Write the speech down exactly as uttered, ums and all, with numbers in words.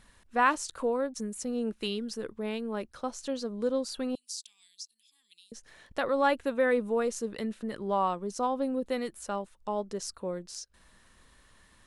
Vast chords and singing themes that rang like clusters of little swinging stars and harmonies that were like the very voice of infinite law, resolving within itself all discords.